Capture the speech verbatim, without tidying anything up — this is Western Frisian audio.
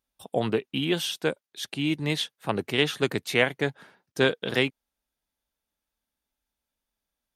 om de earste skiednis fan de kristlike tsjerke te rekonstruearjen.